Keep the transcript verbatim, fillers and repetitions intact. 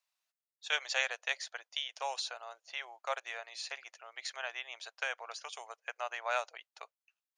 Söömishäirete ekspert T. Dawson on Thew Guardianis selgitanud, miks mõned inimesed tõepoolest usuvad, et nad ei vaja toitu.